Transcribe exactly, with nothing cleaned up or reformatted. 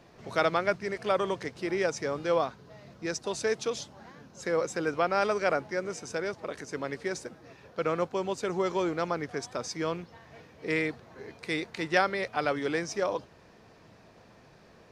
Bucaramanga tiene claro lo que quiere y hacia dónde va. Y estos hechos se, se les van a dar las garantías necesarias para que se manifiesten. Pero no podemos ser juego de una manifestación eh, que, que llame a la violencia o